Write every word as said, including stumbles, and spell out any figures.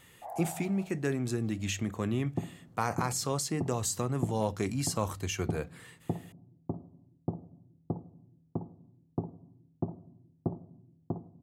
این فیلمی که داریم زندگیش میکنیم بر اساس داستان واقعی ساخته شده.